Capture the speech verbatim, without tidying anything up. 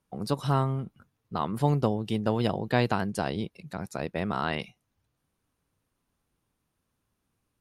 黃竹坑南豐道見到有雞蛋仔格仔餅賣